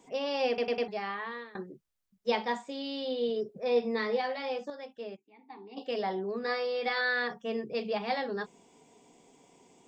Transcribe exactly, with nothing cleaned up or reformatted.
Eh, ya, ya casi eh, nadie habla de eso, de que decían también que la luna era, que el viaje a la luna